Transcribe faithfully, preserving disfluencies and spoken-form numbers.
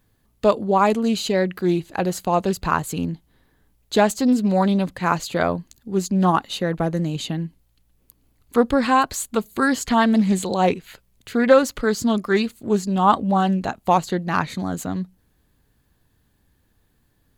but widely shared grief at his father's passing, Justin's mourning of Castro was not shared by the nation. For perhaps the first time in his life, Trudeau's personal grief was not one that fostered nationalism.